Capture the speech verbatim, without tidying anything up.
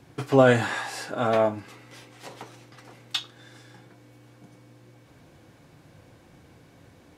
to play um,